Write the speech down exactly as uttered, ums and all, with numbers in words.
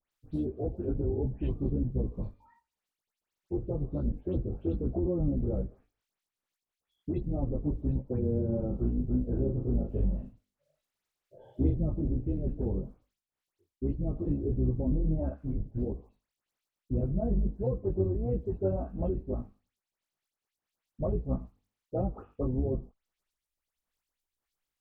que o objeto é importante. Portanto, это, это курорный брать. Есть у нас, допустим, жертвоприношение. Есть у нас изучение Торы. Есть у нас это выполнение мицвот. И одна из мицвот, которая есть, это молитва. Молитва. Так, вот.